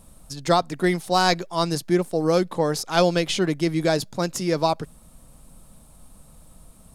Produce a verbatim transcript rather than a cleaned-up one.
to drop the green flag on this beautiful road course, I will make sure to give you guys plenty of opportunity